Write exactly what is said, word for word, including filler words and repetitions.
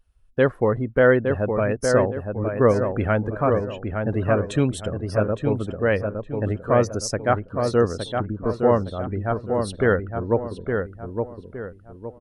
Therefore he buried the head by itself in the grove behind the cottage, and he had a tombstone set up over the grave, and he caused a sagaki service to be performed on behalf of the spirit, the Rohu spirit, the Rohu spirit.